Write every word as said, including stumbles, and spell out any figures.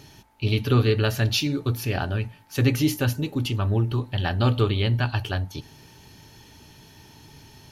Ili troveblas en ĉiuj oceanoj, sed ekzistas nekutima multo en la nordorienta Atlantiko.